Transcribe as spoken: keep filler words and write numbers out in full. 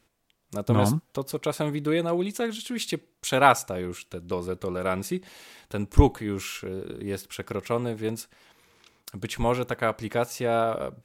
Natomiast no. to, co czasem widuję na ulicach, rzeczywiście przerasta już tę dozę tolerancji. Ten próg już jest przekroczony, więc być może taka aplikacja